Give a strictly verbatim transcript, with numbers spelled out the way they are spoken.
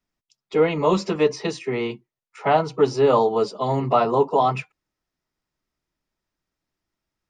During most of its history, Trans-Brazil was owned by local entrepreneurs.